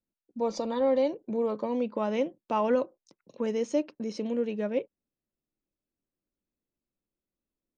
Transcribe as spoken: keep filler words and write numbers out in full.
Bolsonaroren buru ekonomikoa den Paolo Guedesek disimulurik gabe